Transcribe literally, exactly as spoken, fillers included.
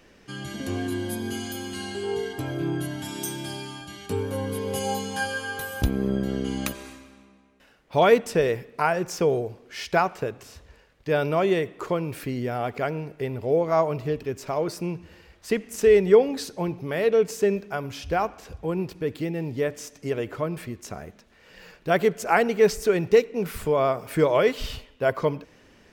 Heute also startet der neue Konfi-Jahrgang in Rohrau und Hildritzhausen. siebzehn Jungs und Mädels sind am Start und beginnen jetzt ihre Konfi-Zeit. Da gibt es einiges zu entdecken für, für euch. Da kommt